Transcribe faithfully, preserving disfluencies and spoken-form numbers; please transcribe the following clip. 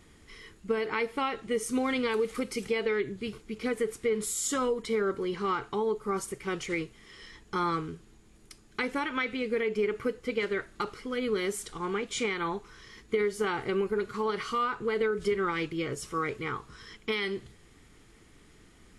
But I thought this morning I would put together, be, because it's been so terribly hot all across the country, um, I thought it might be a good idea to put together a playlist on my channel. There's, uh, and we're going to call it Hot Weather Dinner Ideas for right now. And